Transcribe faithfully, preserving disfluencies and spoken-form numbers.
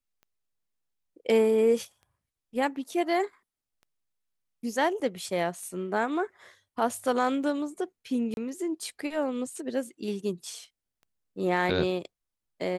Ee, Ya bir kere güzel de bir şey aslında ama hastalandığımızda pingimizin çıkıyor olması biraz ilginç. Evet. Yani